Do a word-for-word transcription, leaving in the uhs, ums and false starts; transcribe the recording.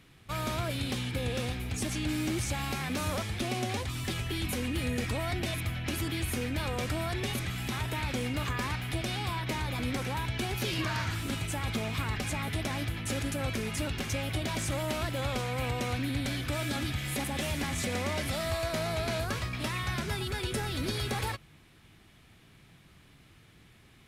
おいで初心者のケーキ水入魂ですビスビスの魂です当たるもはっけで当たらぬのが敵はぶっちゃけはっちゃけたいちょくちょくちょっとチェケラ衝動に好み捧げましょうぞいやー無理無理と言いたか